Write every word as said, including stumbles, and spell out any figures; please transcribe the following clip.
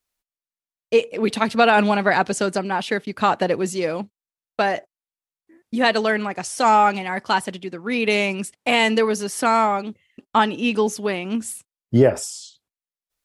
it, we talked about it on one of our episodes. I'm not sure if you caught that it was you, but you had to learn like a song, and our class had to do the readings. And there was a song on Eagle's Wings. Yes.